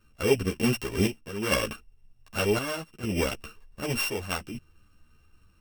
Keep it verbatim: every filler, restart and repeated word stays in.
I opened it instantly and read. I laughed and wept. I was so happy.